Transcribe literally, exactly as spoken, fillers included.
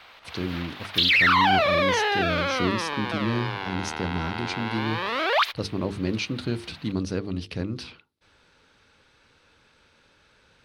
auf dem, auf dem Camino eines der schönsten Dinge, eines der magischen Dinge, dass man auf Menschen trifft, die man selber nicht kennt.